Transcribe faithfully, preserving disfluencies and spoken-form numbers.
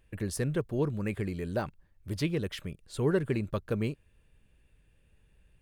அவர்கள் சென்ற போர் முனைகளிலெல்லாம் விஜயலக்ஷ்மி சோழர்களின் பக்கமே.